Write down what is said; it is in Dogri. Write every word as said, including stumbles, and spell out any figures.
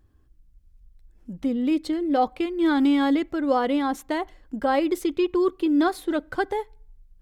दिल्ली च लौह्के ञ्याणें आह्‌ले परोआरें आस्तै गाइड सिटी टूर किन्ना सुरक्खत ऐ?